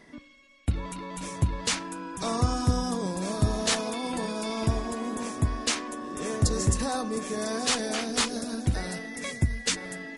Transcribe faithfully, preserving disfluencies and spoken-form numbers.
Oh, yeah. Just tell me, girl.